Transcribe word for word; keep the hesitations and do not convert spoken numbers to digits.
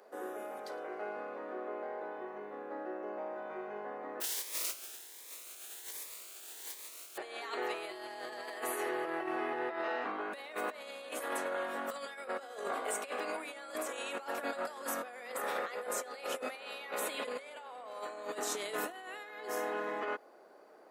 Shivers.